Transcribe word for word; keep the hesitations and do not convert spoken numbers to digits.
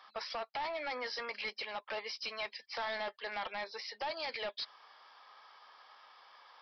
Посла Танина незамедлительно провести неофициальное пленарное заседание для обсуждения